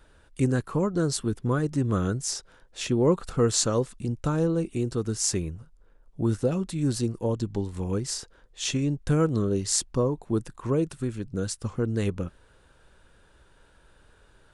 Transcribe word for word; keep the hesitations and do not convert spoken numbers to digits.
In accordance with my demands, she worked herself entirely into the scene. Without using audible voice, she internally spoke with great vividness to her neighbor.